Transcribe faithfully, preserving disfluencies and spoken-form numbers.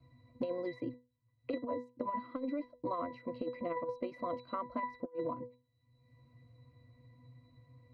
named Lucy. It was the one hundredth launch from Cape Canaveral Space Launch Complex forty-one.